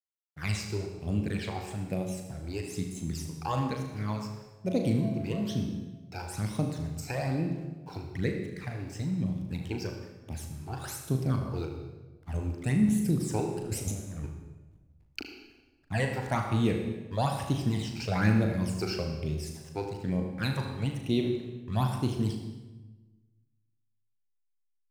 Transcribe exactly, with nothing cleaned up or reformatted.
Weißt du, andere schaffen das, bei mir sieht es ein bisschen anders aus. Da beginnen die Menschen, da Sachen zu erzählen, komplett keinen Sinn machen. Denke ich mir so, was machst du da? Oder warum denkst du, solltest du das machen? Einfach auch hier, mach dich nicht kleiner, als du schon bist. Das wollte ich dir mal einfach mitgeben. Mach dich nicht